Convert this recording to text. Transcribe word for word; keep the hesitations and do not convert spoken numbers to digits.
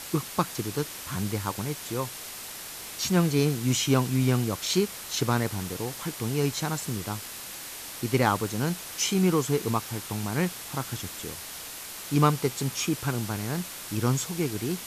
윽박지르듯 반대하곤 했지요. 친형제인 유시영, 유희영 역시 집안의 반대로 활동이 여의치 않았습니다. 이들의 아버지는 취미로서의 음악 활동만을 허락하셨지요. 이맘때쯤 취입한 음반에는 이런 소개글이